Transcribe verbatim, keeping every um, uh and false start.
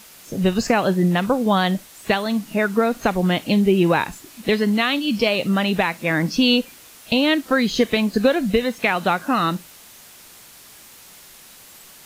Viviscal is the number one selling hair growth supplement in the U S. There's a ninety day money-back guarantee and free shipping, so go to Viviscal dot com